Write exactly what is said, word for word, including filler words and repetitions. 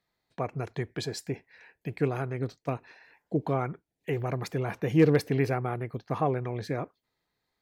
partner-tyyppisesti, niin kyllähän niin kuin, tota, kukaan ei varmasti lähteä hirveästi lisäämään niin kuin, tota, hallinnollisia